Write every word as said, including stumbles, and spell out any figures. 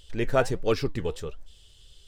লেখা আছে পঁয়ষট্টি বছর।